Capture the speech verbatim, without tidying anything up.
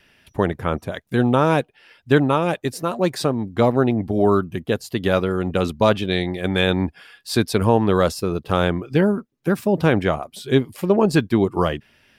point of contact. They're not, they're not, it's not like some governing board that gets together and does budgeting and then sits at home the rest of the time. They're, they're full-time jobs if, for the ones that do it right.